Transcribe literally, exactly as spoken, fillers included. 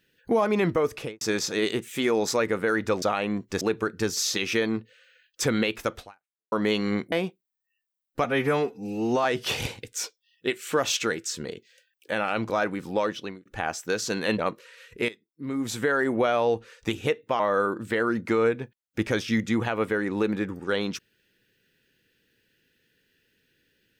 Well, I mean, in both cases, it feels like a very design, deliberate decision to make the platforming, but I don't like it. It frustrates me. And I'm glad we've largely moved past this. And, and um, it moves very well. The hit bar are very good because you do have a very limited range.